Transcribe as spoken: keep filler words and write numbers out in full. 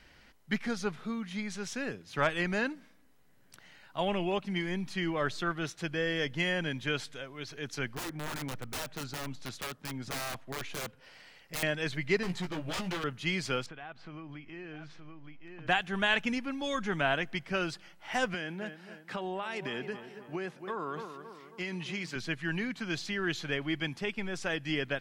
because of who Jesus is, right? Amen? I want to welcome you into our service today again, and just it was, it's a great morning with the baptisms to start things off, worship. And as we get into the wonder of Jesus, it absolutely is, absolutely is that dramatic and even more dramatic because heaven collided with earth in Jesus. If you're new to the series today, we've been taking this idea that